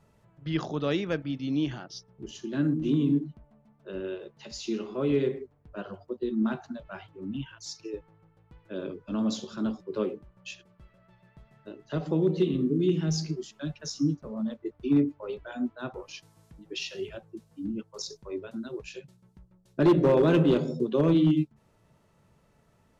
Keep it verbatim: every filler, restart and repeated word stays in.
بی خدایی و بیدینی هست. اصولا دین تفسیرهای بر خود متن وحیانی هست که به نام سخن خدای میشه. تفاوت این روی هست که اصولا کسی میتوانه به دین پایبند نباشه، یعنی به شریعت دینی خاص پایبند نباشه، ولی باور به خدایی